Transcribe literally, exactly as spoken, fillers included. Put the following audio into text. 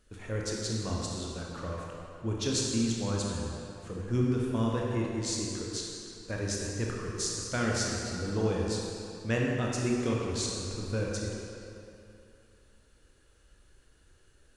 The heretics and masters of that craft were just these wise men, from whom the Father hid his secrets, that is, the hypocrites, the Pharisees, and the lawyers, men utterly godless and perverted.